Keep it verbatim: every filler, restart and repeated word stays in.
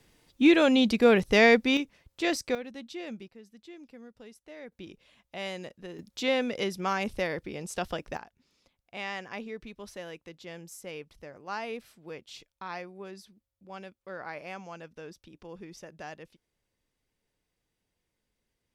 You don't need to go to therapy. Just go to the gym because the gym can replace therapy. And the gym is my therapy and stuff like that. And I hear people say like the gym saved their life, which I was one of, or I am one of those people who said that if